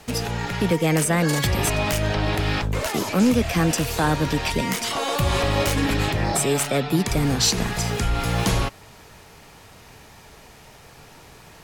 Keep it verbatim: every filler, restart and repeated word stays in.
wie du gerne sein möchtest. Die ungekannte Farbe, die klingt. Sie ist der Beat deiner Stadt.